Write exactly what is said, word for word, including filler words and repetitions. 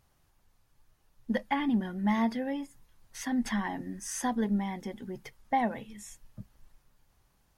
The animal matter is sometimes supplemented with berries.